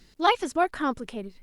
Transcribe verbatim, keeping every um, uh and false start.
Life is more complicated.